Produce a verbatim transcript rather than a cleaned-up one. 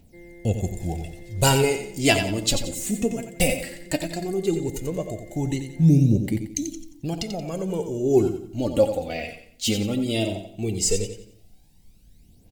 oko kuome. Bang'e yamo nochako futo matek, kata kamano jawuoth nomako kode momoke ti. Notimo mano ma ool modoko we. Chieng' nonyiero monyise ni